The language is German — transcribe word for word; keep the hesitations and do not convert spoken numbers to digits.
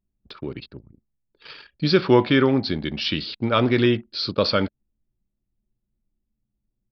Vorrichtungen. Diese Vorkehrungen sind in Schichten angelegt, sodass ein